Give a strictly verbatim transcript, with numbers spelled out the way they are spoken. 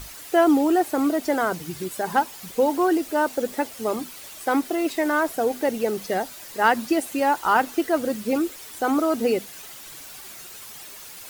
मूलसंरचनाभिः सह भौगोलिकपृथक्त्वं सम्प्रेषणासौकर्यं च राज्यस्य आर्थिकवृद्धिं संरोधयति।